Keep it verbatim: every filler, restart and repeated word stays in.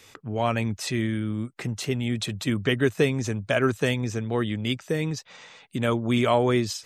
wanting to continue to do bigger things and better things and more unique things. You know, we always